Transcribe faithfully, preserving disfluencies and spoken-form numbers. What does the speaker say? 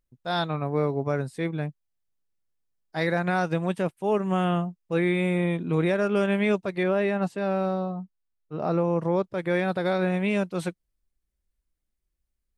Tano no puede ocupar en Zipline. Hay granadas de muchas formas. Podéis lurear a los enemigos para que vayan hacia a los robots para que vayan a atacar al enemigo. Entonces,